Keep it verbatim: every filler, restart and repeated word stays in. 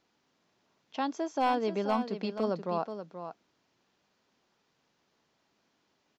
chances are they belong to people abroad